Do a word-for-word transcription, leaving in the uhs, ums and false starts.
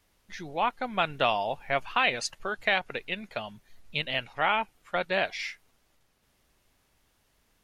Jiwaka Mandal have highest per capita income in Andhra Pradesh.